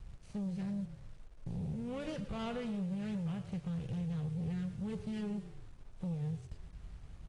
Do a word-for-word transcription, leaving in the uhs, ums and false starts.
So then, would it bother you very much if I ate out here with you? He asked.